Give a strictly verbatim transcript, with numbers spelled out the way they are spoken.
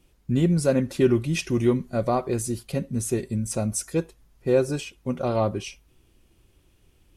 Neben seinem Theologiestudium erwarb er sich Kenntnisse in Sanskrit, Persisch und Arabisch.